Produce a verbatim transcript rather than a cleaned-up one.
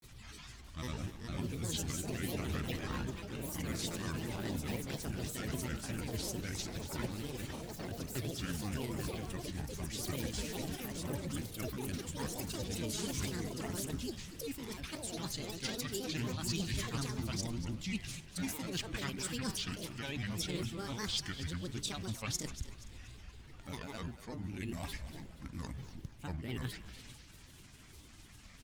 Probably not. No, probably not.